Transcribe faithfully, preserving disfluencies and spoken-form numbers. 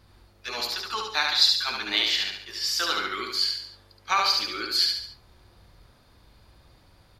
The most typical packaged combination is celery roots, parsley roots,